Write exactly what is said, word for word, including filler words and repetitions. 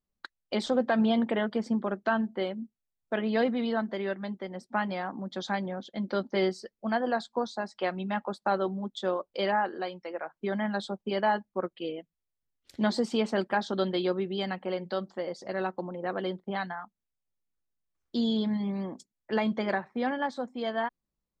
Eso que también creo que es importante, porque yo he vivido anteriormente en España muchos años, entonces una de las cosas que a mí me ha costado mucho era la integración en la sociedad, porque no sé si es el caso donde yo vivía en aquel entonces, era la Comunidad Valenciana, y mm, la integración en la sociedad